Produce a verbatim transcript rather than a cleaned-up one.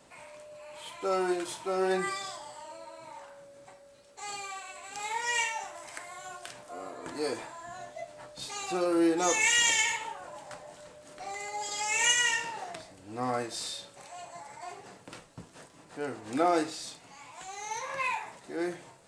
Stirring, stirring. Uh, yeah. Stirring up. Nice. Very nice. Okay.